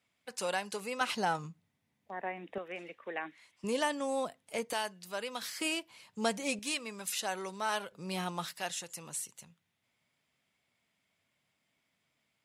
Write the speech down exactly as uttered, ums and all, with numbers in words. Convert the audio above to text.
צהריים טובים אחלם. צהריים טובים לכולם. תני לנו את הדברים הכי מדאיגים, אם אפשר לומר, מהמחקר שאתם עשיתם.